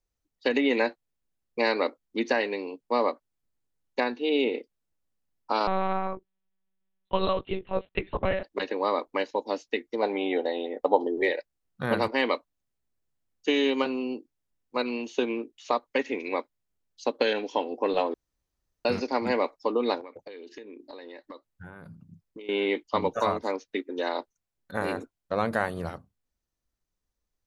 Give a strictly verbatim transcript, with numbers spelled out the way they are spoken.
เคยได้ยินนะงานแบบวิจัยหนึ่งว่าแบบการที่อ่าคนเรากินพลาสติกเข้าไปหมายถึงว่าแบบไมโครพลาสติกที่มันมีอยู่ในระบบนิเวศอะอ่มันทำาให้แบบ คือมันมันซึมซับไปถึงแบบสเปิร์มของคนเรา แล้อืวมจะทำให้แบบคนรุ่นหลังแบบเออขึ้นอะไรเงี้ยแบบอ่ามีความบกพร่องทางสติปัญญาอ่าอืมแล้วร่างกายอย่างนี้เหรอครับ